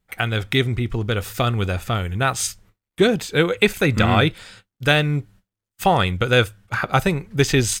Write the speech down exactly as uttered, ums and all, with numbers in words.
and they've given people a bit of fun with their phone, and that's good. If they die, mm. then fine. But they've. I think this is